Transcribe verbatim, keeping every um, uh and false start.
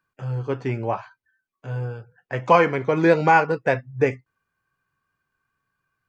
เออ ก็จริงว่ะ เออ ไอ้ก้อยมันก็เรื่องมากตั้งแต่เด็ก